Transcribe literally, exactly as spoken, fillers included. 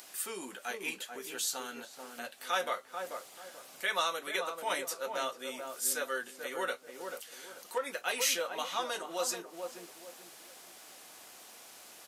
food I ate with your son at Khaybar. Okay, Muhammad, we get the point about the severed aorta. According to Aisha, Muhammad wasn't